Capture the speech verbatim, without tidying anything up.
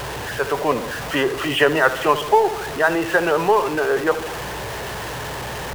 ستكون في في جميع سيونس بو، يعني